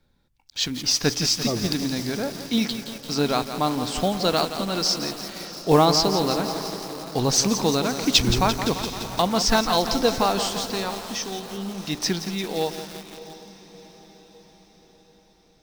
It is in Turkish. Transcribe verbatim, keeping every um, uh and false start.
Şimdi istatistik Tabii. bilimine göre ilk zarı atmanla son zarı atman arasında oransal olarak, olasılık olarak hiçbir fark yok. Ama sen altı defa üst üste yapmış olduğunun getirdiği o